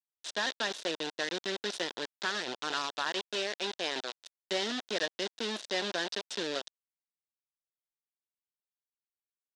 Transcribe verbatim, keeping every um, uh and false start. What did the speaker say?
Start by saving thirty-three percent with time on all body care and candles. Then, get a fifteen stem bunch of tulips.